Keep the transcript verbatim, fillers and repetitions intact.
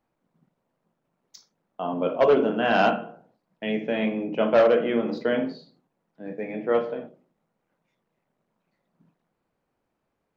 Um, but other than that, anything jump out at you in the strings? Anything interesting?